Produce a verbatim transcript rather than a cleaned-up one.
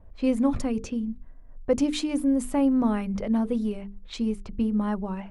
She is not eighteen, but if she is in the same mind another year, she is to be my wife.